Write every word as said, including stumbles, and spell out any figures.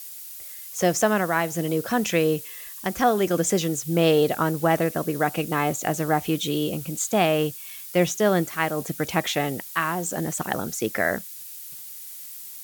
So if someone arrives in a new country, until a legal decision is made on whether they'll be recognized as a refugee and can stay, they're still entitled to protection as an asylum seeker.